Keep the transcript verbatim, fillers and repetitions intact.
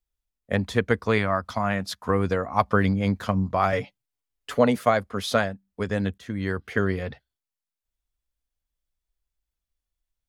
And typically our clients grow their operating income by twenty-five percent within a two-year period.